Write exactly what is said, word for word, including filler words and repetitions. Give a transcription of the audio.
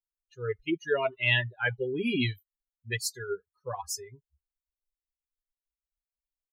Droid Patreon, and I believe Mister Crossing.